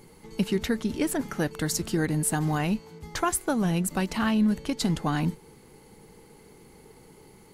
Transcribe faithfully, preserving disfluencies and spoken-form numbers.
If your turkey isn't clipped or secured in some way, truss the legs by tying with kitchen twine